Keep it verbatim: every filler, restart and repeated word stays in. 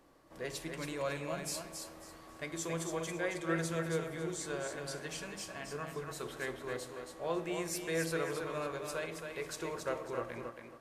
the H P twenty all-in-ones. Thank you so much for watching, guys. Do let us know your views uh, and suggestions, and do not forget to subscribe to us. All these pairs are available on our website, tech store dot co dot in.